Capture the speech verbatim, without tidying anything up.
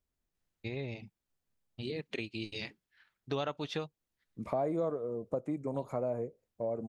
ये ये ट्रिकी है। दोबारा पूछो। भाई और अ, पति दोनों खड़ा है, और